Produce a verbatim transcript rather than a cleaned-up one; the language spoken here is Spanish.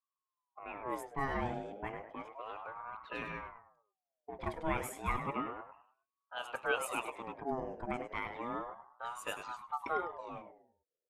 Me gusta y bueno, tienes que ir mucha poesía, ¿no? Esta poesía que tiene como un comentario.